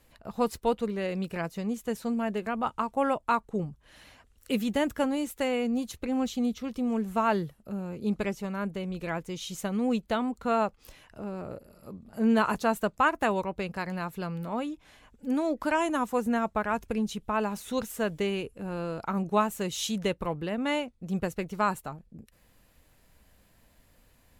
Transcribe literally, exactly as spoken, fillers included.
Hotspoturile migraționiste sunt mai degrabă acolo acum. Evident că nu este nici primul și nici ultimul val uh, impresionant de migrație și să nu uităm că uh, în această parte a Europei în care ne aflăm noi, nu Ucraina a fost neapărat principala sursă de uh, angoasă și de probleme din perspectiva asta.